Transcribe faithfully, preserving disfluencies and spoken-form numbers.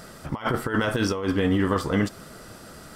My preferred method has always been universal image